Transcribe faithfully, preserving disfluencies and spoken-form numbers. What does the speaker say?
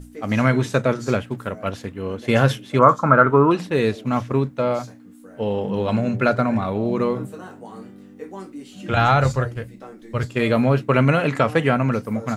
A mí no me gusta tanto el azúcar, parce. Yo, si, es, az- si voy a comer algo dulce, es una fruta o, o digamos un plátano maduro. Claro, porque, porque digamos, por lo menos el café yo ya no me lo tomo con